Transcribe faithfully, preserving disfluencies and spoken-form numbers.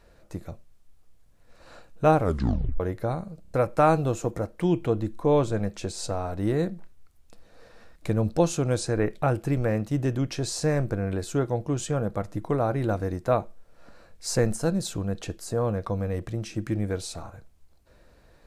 La ragione storica, trattando soprattutto di cose necessarie, che non possono essere altrimenti, deduce sempre nelle sue conclusioni particolari la verità, senza nessuna eccezione, come nei principi universali.